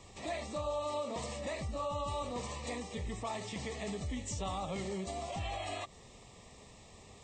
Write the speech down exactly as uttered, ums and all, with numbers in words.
McDonald's, McDonald's, Kentucky Fried Chicken en de Pizza Hut.